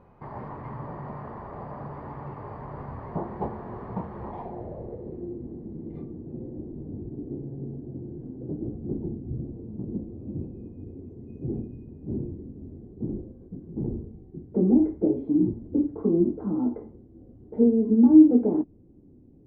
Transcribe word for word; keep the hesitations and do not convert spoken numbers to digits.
The next station is Queen's Park. Please mind the gap.